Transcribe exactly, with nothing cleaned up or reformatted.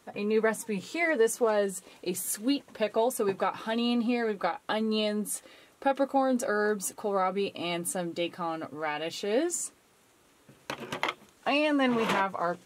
A new recipe here. This was a sweet pickle. So we've got honey in here, we've got onions, peppercorns, herbs, kohlrabi, and some daikon radishes. And then we have our